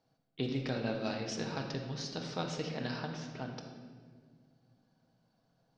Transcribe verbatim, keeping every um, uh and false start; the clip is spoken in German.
Illegalerweise hatte Mustafa sich eine Hanfplantage